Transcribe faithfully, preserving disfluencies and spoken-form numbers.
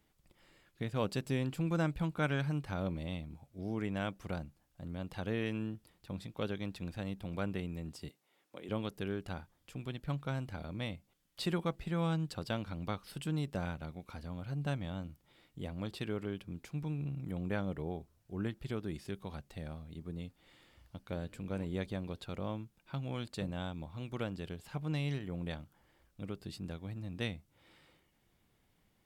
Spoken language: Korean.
그래서 어쨌든 충분한 평가를 한 다음에 뭐 우울이나 불안 아니면 다른 정신과적인 증상이 동반돼 있는지 뭐 이런 것들을 다 충분히 평가한 다음에 치료가 필요한 저장 강박 수준이다라고 가정을 한다면 이 약물 치료를 좀 충분 용량으로 올릴 필요도 있을 것 같아요. 이분이 아까 중간에 이야기한 것처럼 항우울제나 뭐 항불안제를 사분의 일 용량으로 드신다고 했는데